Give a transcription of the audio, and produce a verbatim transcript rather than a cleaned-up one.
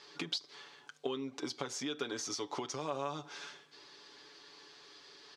gibst und es passiert, dann ist es so kurz, ah,